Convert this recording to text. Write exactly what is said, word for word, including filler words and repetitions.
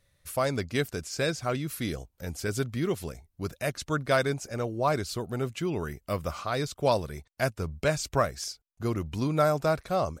Find the gift that says how you feel and says it beautifully with expert guidance and a wide assortment of jewelry of the highest quality at the best price. Go to Blue Nile dot com